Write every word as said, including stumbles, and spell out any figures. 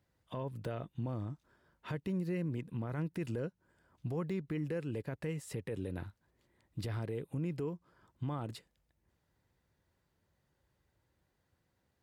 of the ᱢᱟ ᱦᱟᱹᱴᱤᱧᱨᱮ ᱢᱤᱫ ᱢᱟᱨᱟᱝ ᱛᱤᱨᱞᱟᱹ ᱵᱚᱰᱤ ᱵᱤᱞᱰᱟᱨ ᱞᱮᱠᱟᱛᱮᱭ ᱥᱮᱴᱮᱨ ᱞᱮᱱᱟ, ᱡᱟᱦᱟᱸᱨᱮ ᱩᱱᱤ ᱫᱚ ᱢᱟᱨᱡᱽ